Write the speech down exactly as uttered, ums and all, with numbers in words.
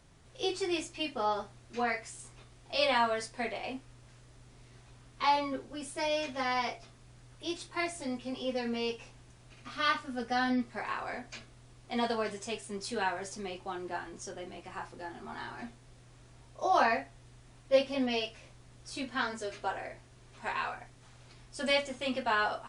Each of these people works eight hours per day. And we say that each person can either make half of a gun per hour. In other words, it takes them two hours to make one gun, so they make a half a gun in one hour. Or they can make two pounds of butter per hour. So they have to think about